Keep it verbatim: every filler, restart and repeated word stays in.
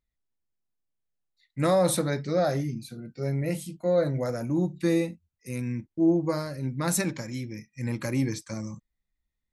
No, sobre todo ahí, sobre todo en México, en Guadalupe, en Cuba, en, más el Caribe, en el Caribe he estado.